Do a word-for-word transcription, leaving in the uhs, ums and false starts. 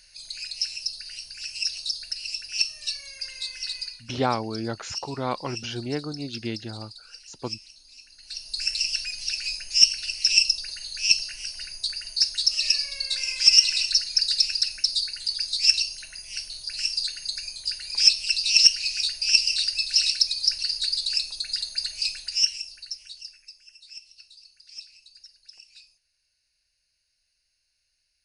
Biały, jak skóra olbrzymiego niedźwiedzia, spod